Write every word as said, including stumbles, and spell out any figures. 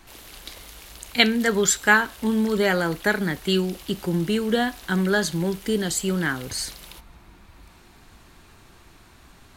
Hem de buscar un model alternatiu i conviure amb les multinacionals.